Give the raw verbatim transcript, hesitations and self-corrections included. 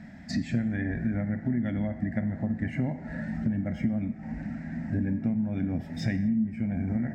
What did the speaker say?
canciller de, de la República lo va a explicar mejor que yo. Es una inversión del entorno de los seis mil millones de dólares.